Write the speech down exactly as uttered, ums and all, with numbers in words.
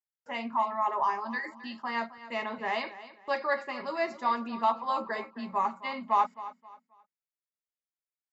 saying Colorado Islanders, D-Clamp, San Jose, Flickerick, Saint Louis, John B. Buffalo, Greg P. Boston, Bob